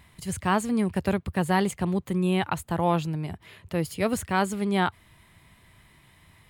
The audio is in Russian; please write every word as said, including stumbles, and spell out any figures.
высказывания, которые показались кому-то неосторожными. То есть ее высказывания